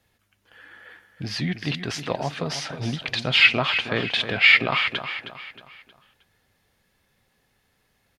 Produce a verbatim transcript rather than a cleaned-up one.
Südlich des Dorfes liegt das Schlachtfeld der Schlacht.